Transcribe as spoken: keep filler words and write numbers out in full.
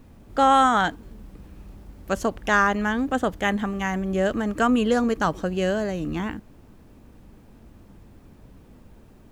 ก็ประสบการณ์มั้งประสบการณ์ทำงานมันเยอะมันก็มีเรื่องไปตอบเขาเยอะอะไรอย่างเงี้ย